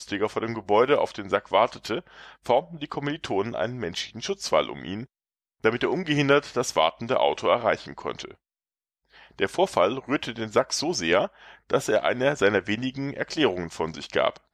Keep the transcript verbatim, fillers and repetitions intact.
Träger vor dem Gebäude auf den Sack wartete, formten die Kommilitonen einen menschlichen Schutzwall um ihn, damit er ungehindert das wartende Auto erreichen konnte. Der Vorfall rührte den Sack so sehr, dass er eine seiner wenigen Erklärungen von sich gab